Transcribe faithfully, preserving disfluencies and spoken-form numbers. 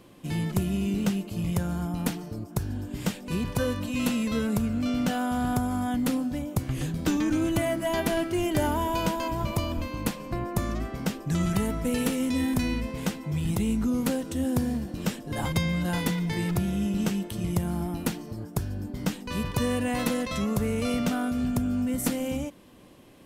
Hindi kiya itakiwa hinda nube turule davatila durapena miringuwata lang lang vemi kiya itaravatuwe mang mese